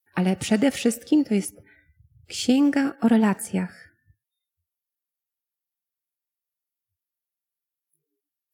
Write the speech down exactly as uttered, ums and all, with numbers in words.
ale przede wszystkim to jest księga o relacjach.